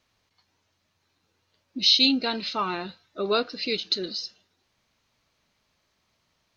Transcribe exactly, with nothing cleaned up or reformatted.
Machine gun fire awoke the fugitives.